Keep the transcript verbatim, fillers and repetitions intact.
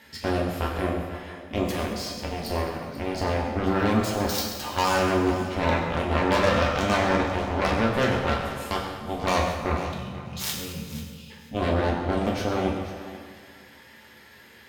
It's kind of fucking intense. And it's like, it's like relentless time with the job. And I love it. And I want to people like, I'm good at that. Fuck, we'll go. You know, like, literally.